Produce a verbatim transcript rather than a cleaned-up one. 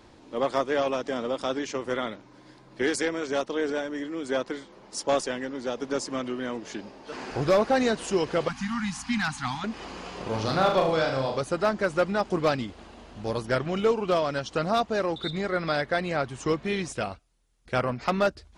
لەبەر خاتری هاوڵاتیان لەبەر خاتری شۆفێرانە پێویست ئێمە زیاتر ڕێزایان بگرین و زیاتر سپاسیانگەن و زیاتر دەستیمان دووربینیان بکوشین. ڕووداوەکانی هاتوچۆ کە بە تیرۆری سپی ناسراون ڕۆژانە بەهۆیانەوە بە سەدان کەس دەبنە قوربانی. بۆ ڕزگاربوون لەو ڕووداوانەش تەنها پەیڕەوکردنی ڕێنمایەکانی هاتوچۆ پێویستە. کارۆن محەممەد